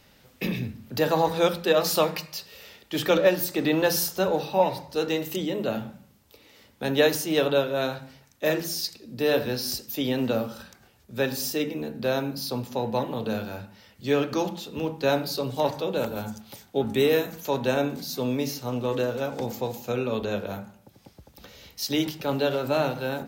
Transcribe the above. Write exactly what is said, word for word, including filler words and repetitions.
Dere har hørt det jeg har sagt, du skal elske din neste og hate din fiende. Men jeg sier dere, elsk deres fiender, velsign dem som forbanner dere, gjør godt mot dem som hater dere, og be for dem som mishandler dere og forfølger dere. Slik kan dere være